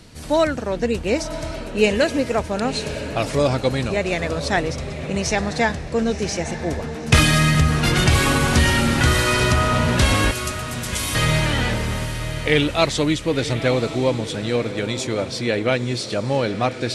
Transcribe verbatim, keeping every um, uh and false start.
Paul Rodríguez y en los micrófonos Alfredo Jacomino y Ariane González. Iniciamos ya con Noticias de Cuba. El arzobispo de Santiago de Cuba, Monseñor Dionisio García Ibáñez, llamó el martes